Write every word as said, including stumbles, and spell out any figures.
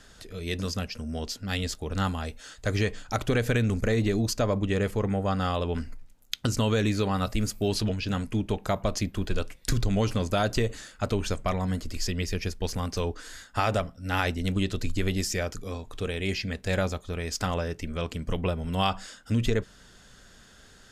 jednoznačnú moc, najneskôr na maj. Takže ak to referendum prejde, ústava bude reformovaná alebo znovelizovaná tým spôsobom, že nám túto kapacitu, teda túto možnosť dáte, a to už sa v parlamente tých sedemdesiatšesť poslancov hádam nájde. Nebude to tých deväťdesiat, ktoré riešime teraz a ktoré je stále tým veľkým problémom. No a hnutie